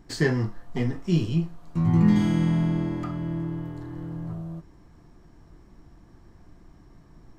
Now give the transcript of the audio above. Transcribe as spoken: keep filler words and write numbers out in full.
in in E.